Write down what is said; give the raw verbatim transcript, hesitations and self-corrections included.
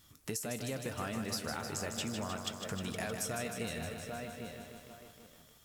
This idea behind this rap is that you want, from the outside in,